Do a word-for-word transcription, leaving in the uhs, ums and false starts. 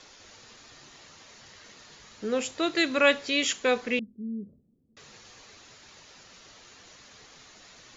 Ну что ты, братишка, притих?